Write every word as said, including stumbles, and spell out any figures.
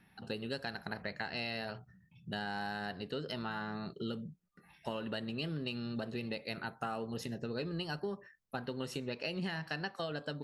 apply juga ke anak-anak P K L. Dan itu emang leb- kalau dibandingin mending bantuin back end atau ngurusin data buku, mending aku bantu ngurusin back end-nya, karena kalau data